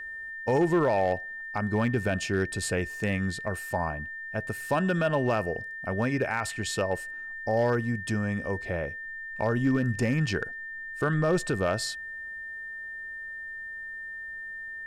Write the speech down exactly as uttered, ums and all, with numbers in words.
Overall, I'm going to venture to say things are fine. At the fundamental level, I want you to ask yourself, are you doing okay? Are you in danger? For most of us,